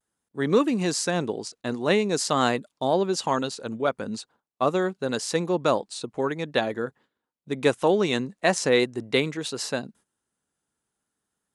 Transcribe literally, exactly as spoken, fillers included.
Removing his sandals and laying aside all of his harness and weapons other than a single belt supporting a dagger, the Gatholian essayed the dangerous ascent.